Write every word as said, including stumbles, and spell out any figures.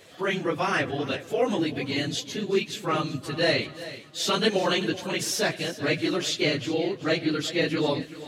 Spring Revival that formally begins two weeks from today. Sunday morning, the twenty-second, regular schedule, regular schedule on